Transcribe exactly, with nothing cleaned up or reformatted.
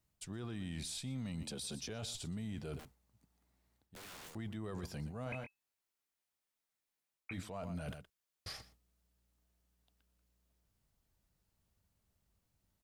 it's really seeming to suggest to me that if we do everything right, we flatten that.